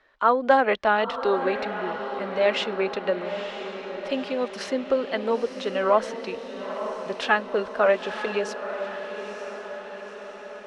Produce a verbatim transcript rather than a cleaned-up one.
Auda retired to a waiting room, and there she waited alone, thinking of the simple and noble generosity, the tranquil courage of Phileas